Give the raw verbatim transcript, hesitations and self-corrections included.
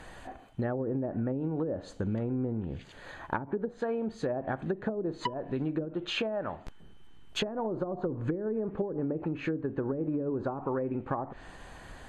Now we're in that main list, the main menu. After the same set, after the code is set, then you go to channel. Channel is also very important in making sure that the radio is operating properly.